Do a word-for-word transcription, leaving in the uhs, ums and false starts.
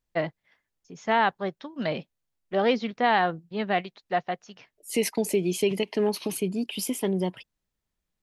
Euh, c'est ça après tout, mais le résultat a bien valu toute la fatigue. C'est ce qu'on s'est dit, c'est exactement ce qu'on s'est dit. Tu sais, ça nous a pris